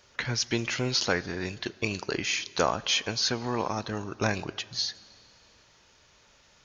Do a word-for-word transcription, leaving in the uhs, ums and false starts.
has been translated into English, Dutch, and several other languages.